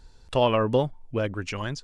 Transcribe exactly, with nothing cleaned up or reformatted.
tolerable, Wag rejoins.